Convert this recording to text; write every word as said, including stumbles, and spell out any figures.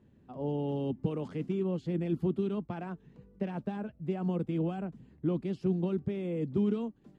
O por objetivos en el futuro para tratar de amortiguar lo que es un golpe duro